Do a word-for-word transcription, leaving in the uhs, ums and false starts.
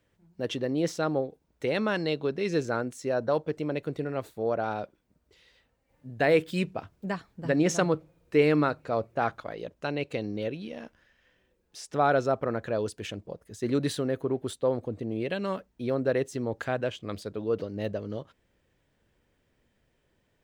Znači da nije samo tema, nego da je zezancija, da opet ima nekontinuirana fora, da je ekipa. Da, da, da nije da. samo tema kao takva, jer ta neka energija stvara zapravo na kraju uspješan podcast. I ljudi su u neku ruku s tobom kontinuirano i onda recimo kada, što nam se dogodilo nedavno,